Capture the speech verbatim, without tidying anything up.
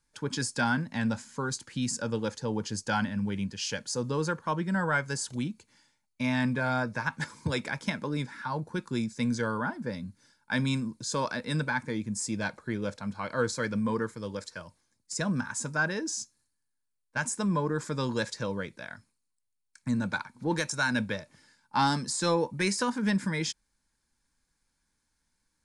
which is done, and the first piece of the lift hill, which is done and waiting to ship. So those are probably going to arrive this week. And uh, that, like, I can't believe how quickly things are arriving. I mean, so in the back there, you can see that pre-lift I'm talking, or sorry, the motor for the lift hill. See how massive that is? That's the motor for the lift hill right there in the back. We'll get to that in a bit. Um, so based off of information